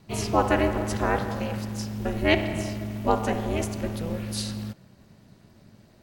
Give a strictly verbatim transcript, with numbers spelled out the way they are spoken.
Iets wat er in het hart leeft, begrijpt wat de geest bedoelt.